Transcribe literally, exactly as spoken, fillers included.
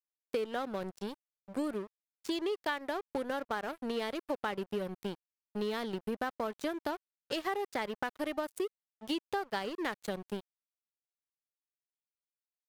ତେଲ ମଞ୍ଜି, ଗୁରୁ, ଚିନି କାଣ୍ଡ ପୁନର୍ବାର ନିଆଁରେ ଫୋପାଡ଼ି ଦିଅନ୍ତି। ନିଆଁ ଲିଭିବା ପର୍ଯ୍ୟନ୍ତ ଏହାର ଚାରିପାଖରେ ବସି ଗୀତ ଗାଇ ନାଚନ୍ତି।